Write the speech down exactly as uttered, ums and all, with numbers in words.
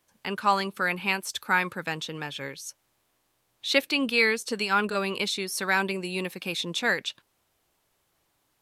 and calling for enhanced crime prevention measures. Shifting gears to the ongoing issues surrounding the Unification Church,